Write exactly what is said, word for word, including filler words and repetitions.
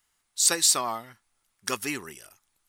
Caesar Gaviria.